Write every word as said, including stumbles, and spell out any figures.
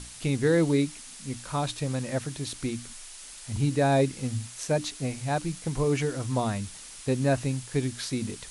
became very weak. It cost him an effort to speak, and he died in such a happy composure of mind that nothing could exceed it.